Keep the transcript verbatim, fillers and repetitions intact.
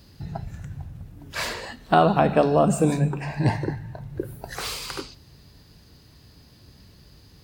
أضحك الله سنك.